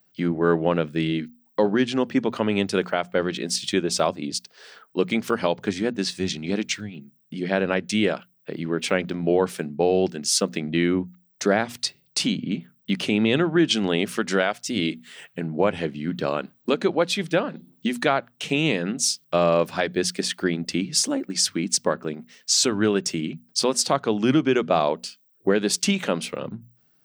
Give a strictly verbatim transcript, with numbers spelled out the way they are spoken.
You were one of the original people coming into the Craft Beverage Institute of the Southeast looking for help because you had this vision, you had a dream, you had an idea that you were trying to morph and mold into something new. Draft Tea, you came in originally for Draft Tea, and what have you done? Look at what you've done. You've got cans of hibiscus green tea, slightly sweet, sparkling Cerility. So let's talk a little bit about where this tea comes from